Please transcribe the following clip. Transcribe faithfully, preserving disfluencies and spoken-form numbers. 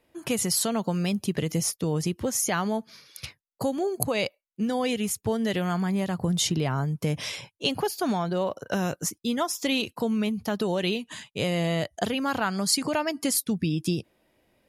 anche se sono commenti pretestuosi, possiamo comunque noi rispondere in una maniera conciliante. In questo modo eh, i nostri commentatori eh, rimarranno sicuramente stupiti